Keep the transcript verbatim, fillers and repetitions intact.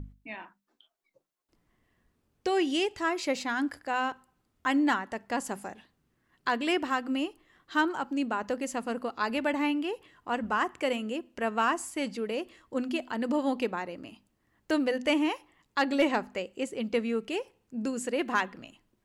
yeah. तो ये था शशांक का अन्ना तक का सफ़र। अगले भाग में हम अपनी बातों के सफ़र को आगे बढ़ाएंगे और बात करेंगे प्रवास से जुड़े उनके अनुभवों के बारे में। तो मिलते हैं अगले हफ्ते इस इंटरव्यू के दूसरे भाग में।